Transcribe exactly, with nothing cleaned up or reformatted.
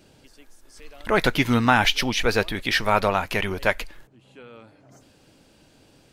Rajta kívül más csúcsvezetők is vád alá kerültek.